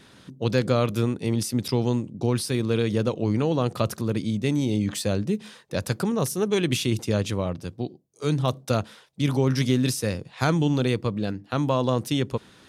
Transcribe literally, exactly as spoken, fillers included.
Odegaard'ın, Emil Smith-Rowe'un gol sayıları ya da oyuna olan katkıları iyiden iyiye yükseldi. Ya, takımın aslında böyle bir şeye ihtiyacı vardı. Bu ön hatta bir golcü gelirse hem bunları yapabilen hem bağlantıyı yapabilen